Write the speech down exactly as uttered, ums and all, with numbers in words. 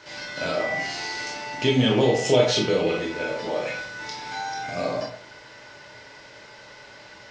Uh, give me a little flexibility that way. Uh,